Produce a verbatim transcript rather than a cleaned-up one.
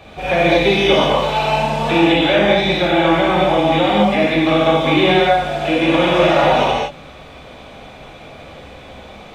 Ευχαριστήσω την κυβέρνηση των ΗΠΑ για την πρωτοβουλία και την βοήθεια.